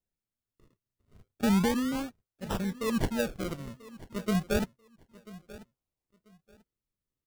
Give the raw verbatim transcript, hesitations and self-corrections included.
Condemna a sentencia firme.